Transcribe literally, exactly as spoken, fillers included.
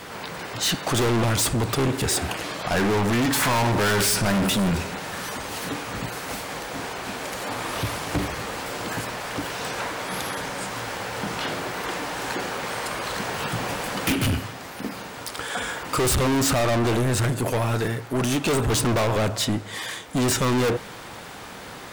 십구 절 말씀부터 읽겠습니다. I will read from verse nineteen. 그 성 사람들에게 살기 고하되 우리 주께서 보시는 바와 같이 이 성에